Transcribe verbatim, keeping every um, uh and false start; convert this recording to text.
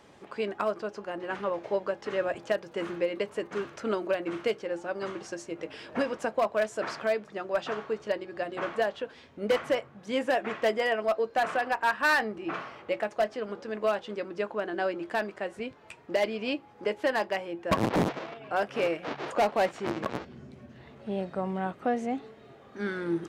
Queen aho tuba tuganira nk'abakobwa tureba icyaduteza imbere ndetse tunongurana ibitekerezo hamwe muri societe. Mwibutsa ko wakora subscribe kugira ngo ubashe gukurikirana ibiganiro byacu ndetse byiza bitagereranywa utasanga ahandi. Reka twakire umutumirwa wacu ngiye mugiye kubana nawe ni Kamikazi, Ndariri ndetse na Gaheta. Okay, twakwakiriye. Yego murakoze. Mm,